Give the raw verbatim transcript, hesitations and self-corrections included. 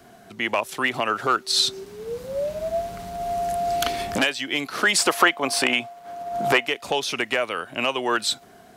to be about three hundred hertz. And as you increase the frequency, they get closer together. In other words,